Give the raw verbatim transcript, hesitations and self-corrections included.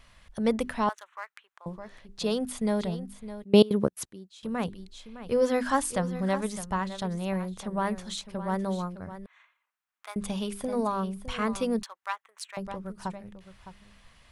Amid the crowds of work people, Jane Snowdon made what speed she might. It was her custom, whenever dispatched on an errand, to run till she could run no longer, then to hasten along, panting until breath and strength were recovered.